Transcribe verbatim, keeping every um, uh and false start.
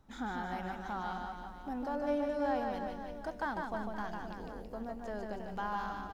หาอะไรนะคะมันก็เรื่อยๆเหมือนก็ต่างคนต่างอยู่ก็มาเจอกันบ้าง